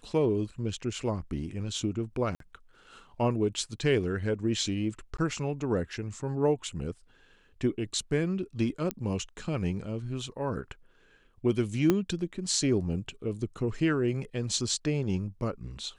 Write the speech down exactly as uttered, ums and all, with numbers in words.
clothed Mister Sloppy in a suit of black, on which the tailor had received personal direction from Rokesmith to expend the utmost cunning of his art, with a view to the concealment of the cohering and sustaining buttons.